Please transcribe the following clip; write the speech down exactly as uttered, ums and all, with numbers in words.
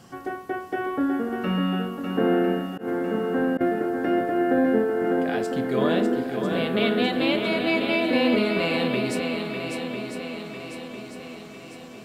Guys, keep going, keep going.